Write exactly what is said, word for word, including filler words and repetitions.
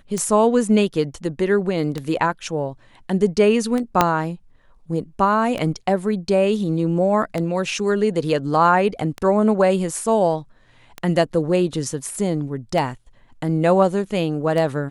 His soul was naked to the bitter wind of the actual, and the days went by, went by, and every day he knew more and more surely that he had lied and thrown away his soul, and that the wages of sin were death, and no other thing whatever.